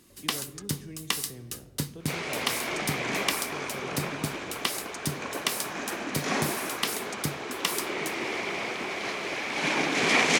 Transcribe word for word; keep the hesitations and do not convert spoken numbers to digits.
i verdures juny i setembre, tots els